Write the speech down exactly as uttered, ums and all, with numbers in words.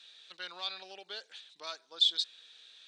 I've been running a little bit, but let's just